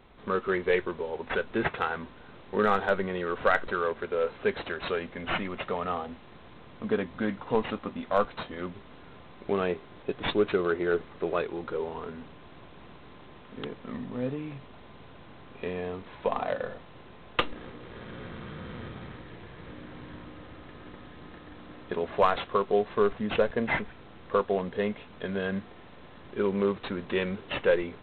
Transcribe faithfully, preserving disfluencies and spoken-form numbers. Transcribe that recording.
mercury vapor bulb, except this time we're not having any refractor over the fixture, so you can see what's going on. I'll get a good close-up of the arc tube. When I hit the switch over here, the light will go on. Yeah, I'm ready, and fire. It'll flash purple for a few seconds, purple and pink, and then it'll move to a dim, steady